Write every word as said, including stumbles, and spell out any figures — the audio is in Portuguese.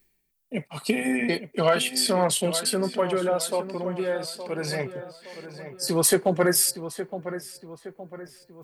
É porque eu acho que são assuntos que você não pode olhar só por um viés, por exemplo. Se você compara esse, se você compara esse, se você compara esse,